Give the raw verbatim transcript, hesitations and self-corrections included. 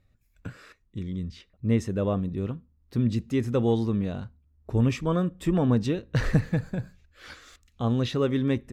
İlginç. Neyse devam ediyorum. Tüm ciddiyeti de bozdum ya. Konuşmanın tüm amacı anlaşılabilmekti.